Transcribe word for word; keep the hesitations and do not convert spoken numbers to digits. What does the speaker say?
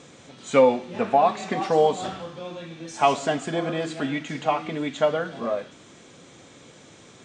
So the Vox controls how sensitive it is for you two talking to each other. Right.